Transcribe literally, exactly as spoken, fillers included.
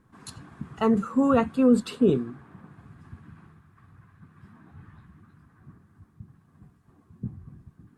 And who accused him?